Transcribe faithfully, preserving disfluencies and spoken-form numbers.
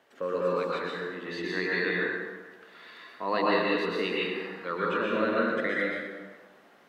photo flicks you just see right here. All I did was take the original one, the trans